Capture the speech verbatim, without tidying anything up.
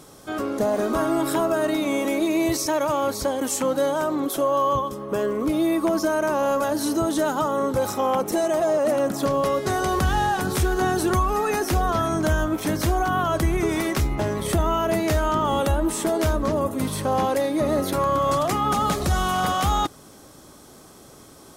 در من خبری نیست، سراسر شدم تو، من میگذرم از دو جهان به خاطر تو. دل من شد از روی تو آندم که تو را دید، من چاره عالم شدم و بیچاره تو.